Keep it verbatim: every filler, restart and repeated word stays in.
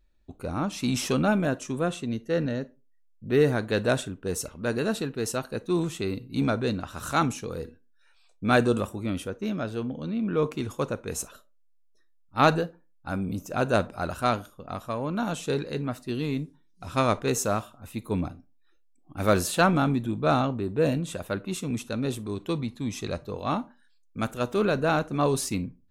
שהיא שונה מהתשובה שניתנת בהגדה של פסח. בהגדה של פסח כתוב שאם הבן החכם שואל מה העדות והחוקים המשפטיים, אז אומרים לו כהלכות הפסח. עד, עד ההלכה האחרונה של אין מפטירין אחר הפסח אפיקומן. אבל שמה מדובר בבן שאף על פי שהוא משתמש באותו ביטוי של התורה, מטרתו לדעת מה עושים.